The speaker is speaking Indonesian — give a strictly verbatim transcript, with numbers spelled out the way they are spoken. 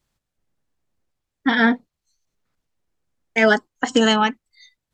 Heeh, lewat, pasti lewat.